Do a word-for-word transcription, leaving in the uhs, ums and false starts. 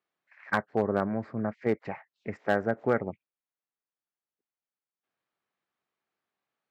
Acordamos una fecha. ¿Estás de acuerdo?